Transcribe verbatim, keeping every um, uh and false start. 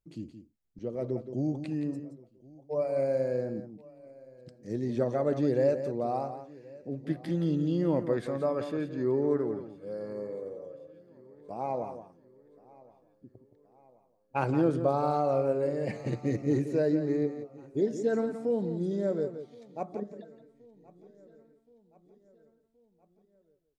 O jogador Cook, é, ele jogava direto lá. O pequenininho, rapaz, só andava cheio de ouro. É, bala. Carlinhos Bala, velho. Isso aí mesmo. Esse era um fominha, velho. A primeira